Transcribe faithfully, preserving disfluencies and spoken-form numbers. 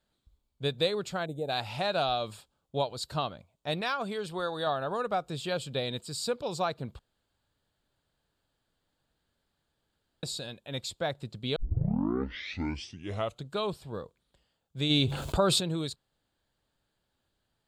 that they were trying to get ahead of what was coming. And now here's where we are. And I wrote about this yesterday, and it's as simple as I can listen and expect it to be a process that you have to go through. The person who is